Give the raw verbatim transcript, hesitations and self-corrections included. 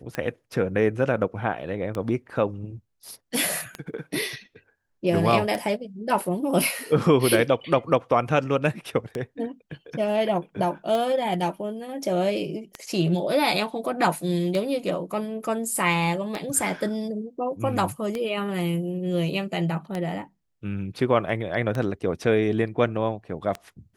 cũng sẽ trở nên rất là độc hại đấy, các em có biết không? Giờ Đúng này em không? đã thấy mình đọc lắm rồi. Ừ, đấy, độc độc độc toàn thân luôn đấy, kiểu thế. Trời ơi, đọc đọc ơi là đọc luôn á, trời ơi, chỉ mỗi là em không có đọc ừ, giống như kiểu con con xà con mãng xà tinh có có đọc Ừ. thôi, chứ em là người em toàn đọc thôi đã. Ừ, chứ còn anh anh nói thật là kiểu chơi Liên Quân đúng không, kiểu gặp